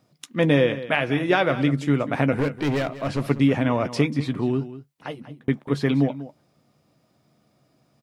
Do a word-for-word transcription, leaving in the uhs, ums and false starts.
Men, øh, men altså, jeg er i hvert fald ikke i tvivl om, at han har hørt det her, og så fordi han har tænkt i sit hoved, nej, han kan ikke gå selvmord.